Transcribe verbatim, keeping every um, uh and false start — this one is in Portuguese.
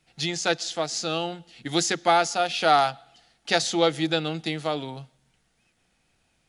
de insatisfação, e você passa a achar que a sua vida não tem valor.